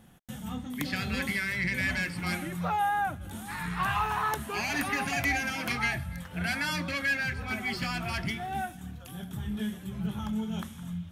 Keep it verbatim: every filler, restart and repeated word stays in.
विशाल राठी आए हैं नए बैट्समैन और इसके साथ ही रन आउट हो गए रन आउट हो गए बैट्समैन विशाल राठी।